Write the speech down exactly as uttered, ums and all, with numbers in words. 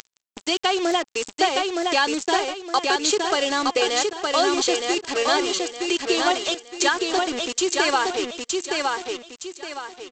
जे काही मला दिसतंय त्यानुसार अपेक्षित परिणाम देण्यात अयशस्वी ठरणारी ती केवळ एक जास्त किंमतीची सेवा आहे.